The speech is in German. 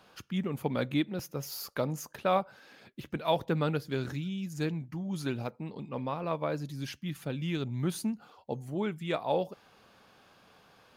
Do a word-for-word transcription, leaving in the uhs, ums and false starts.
Spiel und vom Ergebnis, das ist ganz klar. Ich bin auch der Meinung, dass wir riesen Dusel hatten und normalerweise dieses Spiel verlieren müssen, obwohl wir auch